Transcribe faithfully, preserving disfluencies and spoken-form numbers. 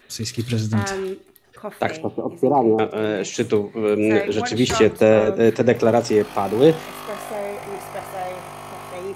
rosyjski prezydent. Tak, w czasie otwierania szczytu rzeczywiście te, te deklaracje padły.